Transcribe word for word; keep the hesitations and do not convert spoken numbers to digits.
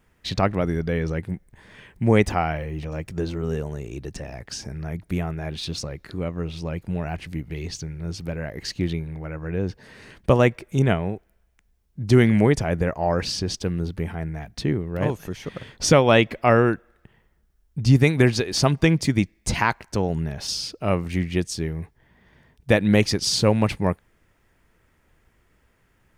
she talked about the other day is like Muay Thai, you're like, there's really only eight attacks. And like beyond that, it's just like whoever's like more attribute based and is better at executing whatever it is. But like, you know, doing Muay Thai, there are systems behind that too, right? Oh, for sure. So like, are, do you think there's something to the tactileness of jiu-jitsu that makes it so much more